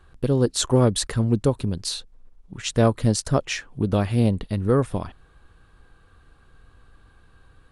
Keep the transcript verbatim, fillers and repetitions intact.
Better let scribes come with documents, which thou canst touch with thy hand and verify.